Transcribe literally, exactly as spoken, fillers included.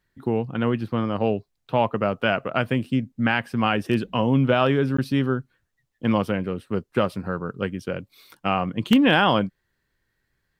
cool. I know we just went on the whole talk about that, but I think he'd maximize his own value as a receiver in Los Angeles with Justin Herbert, like you said. Um, and Keenan Allen,